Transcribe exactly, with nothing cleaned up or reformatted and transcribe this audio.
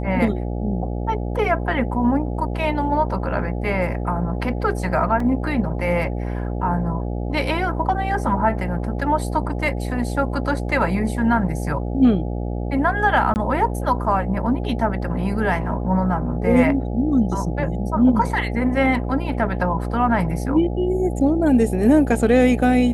で、これってやっぱり小麦粉系のものと比べて、あの、血糖値が上がりにくいので、あの、で、栄養、他の栄養素も入っているので、とても主食て、主食としては優秀なんですよ。うん。で、なんなら、あの、おやつの代わりにおにぎり食べてもいいぐらいのものなのえで、ー、そうなんであのえすね。そのお菓うん。子より全然おにぎり食べた方が太らないんですよ。えー、そうなんですね。なんかそれは意外